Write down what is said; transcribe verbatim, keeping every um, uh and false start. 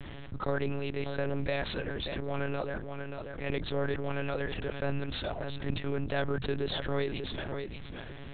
Accordingly, they sent ambassadors to one another, one another, and exhorted one another to defend themselves and to endeavor to destroy these men.